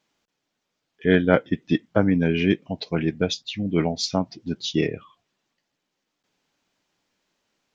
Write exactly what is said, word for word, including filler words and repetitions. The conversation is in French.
Elle a été aménagée entre les bastions de l'enceinte de Thiers.